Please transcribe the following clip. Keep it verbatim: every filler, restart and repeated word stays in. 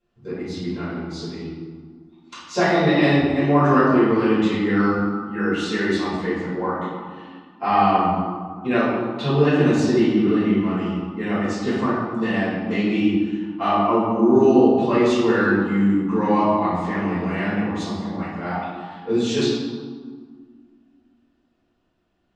that needs to be done in the city. Second, and, and more directly related to your, your series on faith and work, um, you know, to live in a city, you really need money. You know, it's different than maybe uh, a rural place where you grow up on family land or something like that. It's just,